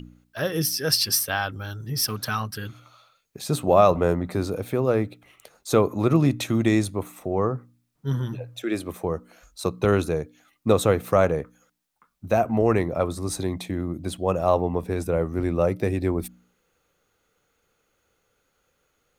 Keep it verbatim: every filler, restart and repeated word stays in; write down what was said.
Uh, it's that's just sad, man. He's so talented. It's just wild, man, because I feel like so literally two days before yeah, Mhm. two days before, so Thursday no, sorry, Friday. That morning, I was listening to this one album of his that I really like that he did with